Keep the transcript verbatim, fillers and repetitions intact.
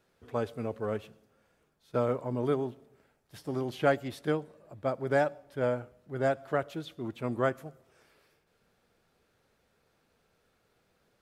replacement operation. So I'm a little, just a little shaky still, but without, uh, without crutches, for which I'm grateful.